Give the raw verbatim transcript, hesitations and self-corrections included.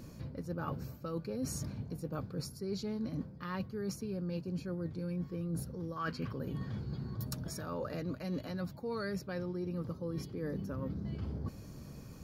It's about focus. It's about precision and accuracy and making sure we're doing things logically. So, and, and, and of course, by the leading of the Holy Spirit. So